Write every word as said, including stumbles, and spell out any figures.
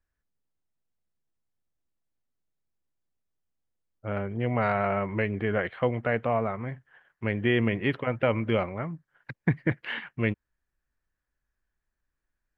Ờ, nhưng mà mình thì lại không tay to lắm ấy. Mình đi mình ít quan tâm đường lắm. Mình